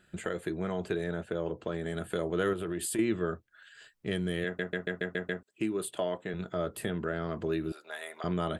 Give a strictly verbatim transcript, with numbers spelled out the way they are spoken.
Trophy, went on to the N F L to play in the N F L. Well, there was a receiver in there. He was talking, uh, Tim Brown, I believe is his name. I'm not a